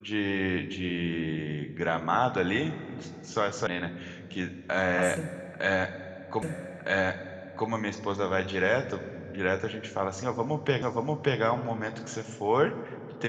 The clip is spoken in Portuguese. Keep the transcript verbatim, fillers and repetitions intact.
de, de Gramado ali, só essa aí, né? Que é, é, como, é, como a minha esposa vai direto, direto a gente fala assim, ó, vamos pegar, vamos pegar um momento que você for,